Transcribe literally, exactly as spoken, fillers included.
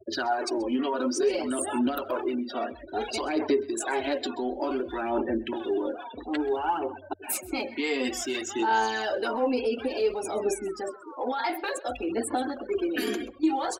at all. You know what I'm saying? Yes. Not, not about any time. Okay. So I did this. I had to go on the ground and do the work. Oh, wow. yes, yes, yes. Uh, the homie A K A was obviously just... Well, at first, okay, let's start at the beginning. He was